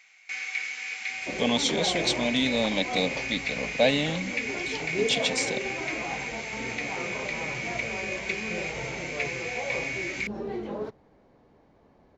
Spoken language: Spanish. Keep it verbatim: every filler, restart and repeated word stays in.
Conoció a su exmarido, el actor Peter O'Brien, en Chichester.